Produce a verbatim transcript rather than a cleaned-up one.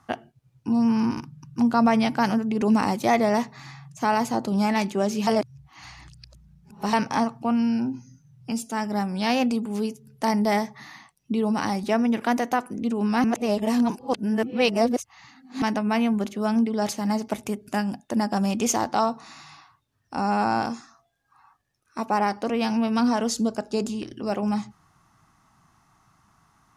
mengkampanyekan untuk di rumah aja adalah salah satunya Najwa Shihab. Paham akun Instagramnya yang diberi tanda di rumah aja menunjukkan tetap di rumah, teman-teman yang berjuang di luar sana seperti tenaga medis atau uh, aparatur yang memang harus bekerja di luar rumah.